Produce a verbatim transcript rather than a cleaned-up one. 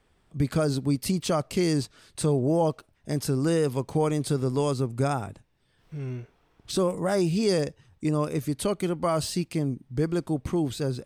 because we teach our kids to walk and to live according to the laws of God. Mm. So right here, you know, if you're talking about seeking biblical proofs, as